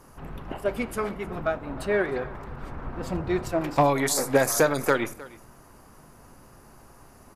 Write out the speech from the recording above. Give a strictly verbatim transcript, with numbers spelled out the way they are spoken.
So I keep telling people about the interior. There's some dude selling. Oh, you're that's seven thirty.